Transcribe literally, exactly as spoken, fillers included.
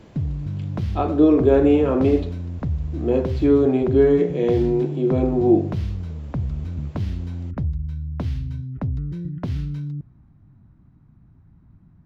Abdul Ghani Hamid, Matthew Ngui and Ian Woo.